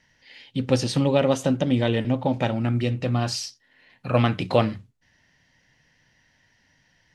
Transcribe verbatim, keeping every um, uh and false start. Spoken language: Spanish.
Y pues es un lugar bastante amigable, ¿no? Como para un ambiente más romanticón.